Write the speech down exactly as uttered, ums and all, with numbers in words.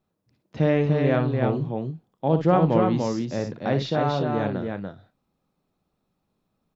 Tang Liang Hong, Audra Morrice, and Aisyah Lyana.